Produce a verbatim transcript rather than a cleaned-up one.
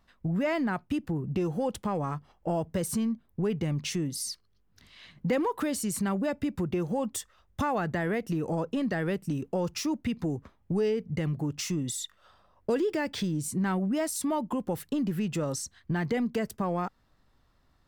where na people dey hold power or person wey dem choose. Democracies na where people dey hold power directly or indirectly or through people wey dem go choose. Oligarchies na where small group of individuals na dem get power